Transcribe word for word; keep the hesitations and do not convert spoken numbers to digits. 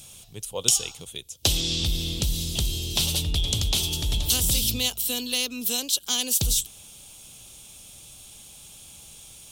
mit For the Sake of It. Was ich mir für ein Leben wünsch, eines des